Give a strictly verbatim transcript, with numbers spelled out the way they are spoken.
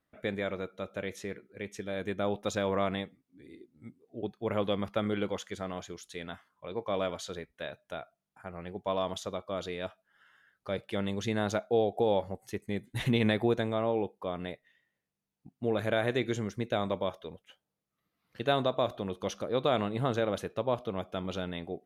tiedotetta, että Ritsi, Ritsille etsitään uutta seuraa, niin urheilutoimijohtaja Myllykoski sanoi just siinä, oliko Kalevassa sitten, että hän on niin kuin palaamassa takaisin ja kaikki on niin kuin sinänsä ok, mutta sitten niin, niin ei kuitenkaan ollutkaan, niin mulle herää heti kysymys, mitä on tapahtunut. Mitä on tapahtunut, koska jotain on ihan selvästi tapahtunut, että tämmöisen niin kuin